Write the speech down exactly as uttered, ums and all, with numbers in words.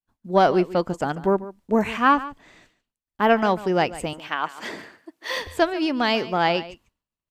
what we focus on. We're we're half, I don't know if we like saying half. Some of you might like